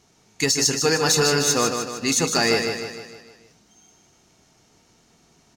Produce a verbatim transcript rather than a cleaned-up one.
que se acercó demasiado al sol, le hizo caer.